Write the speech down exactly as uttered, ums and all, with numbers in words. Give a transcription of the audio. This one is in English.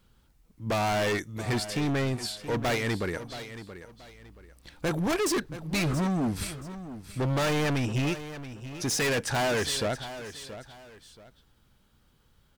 by his teammates, or by anybody else. Like, what does it behoove the Miami Heat to say that Tyler sucks?